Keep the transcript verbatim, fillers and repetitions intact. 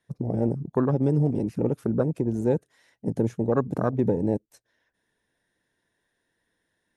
معينة، وكل واحد منهم يعني خلي بالك في البنك بالذات، انت مش مجرد بتعبي بيانات.